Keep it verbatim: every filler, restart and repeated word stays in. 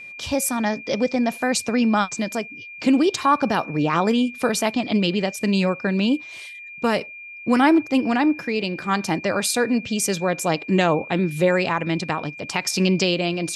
kiss on a, within the first three months. And it's like, can we talk about reality for a second? And maybe that's the New Yorker in me. But when I'm think when I'm creating content, there are certain pieces where it's like, no, I'm very adamant about like the texting and dating and